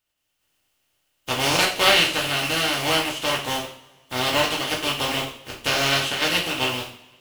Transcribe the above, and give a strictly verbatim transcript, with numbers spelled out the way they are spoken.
طب والله كويس، احنا عندنا هواية مشتركة اهو. انا برضو بحب البرمجة. انت شغال ايه في البرمجة؟